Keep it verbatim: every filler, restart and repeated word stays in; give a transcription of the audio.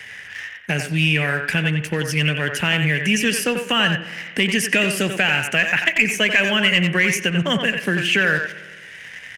as we are coming towards the end of our time here. These are so fun. They just go so fast. I, I, it's like I want to embrace the moment for sure.